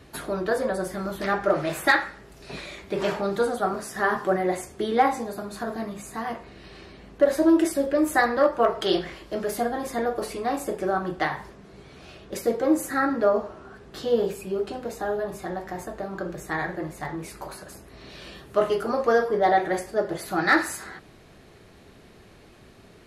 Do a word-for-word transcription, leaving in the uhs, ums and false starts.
juntos y nos hacemos una promesa de que juntos nos vamos a poner las pilas y nos vamos a organizar. Pero ¿saben qué estoy pensando? Porque empecé a organizar la cocina y se quedó a mitad. Estoy pensando que si yo quiero empezar a organizar la casa, tengo que empezar a organizar mis cosas. Porque ¿cómo puedo cuidar al resto de personas